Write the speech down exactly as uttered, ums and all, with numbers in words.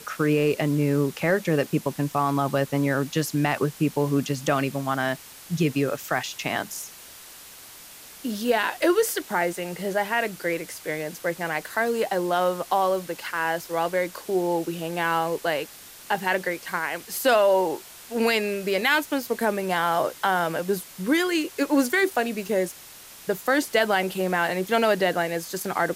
create a new character that people can fall in love with, and you're just met with people who just don't even want to give you a fresh chance. Yeah, it was surprising because I had a great experience working on iCarly. I love all of the cast. We're all very cool. We hang out. Like, I've had a great time. So when the announcements were coming out, um, it was really, it was very funny because the first deadline came out. And if you don't know what deadline is, it's just an article